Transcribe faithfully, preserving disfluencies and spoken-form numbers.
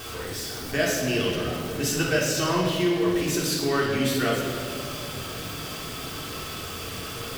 Best needle drop. This is the best song cue or piece of score used throughout the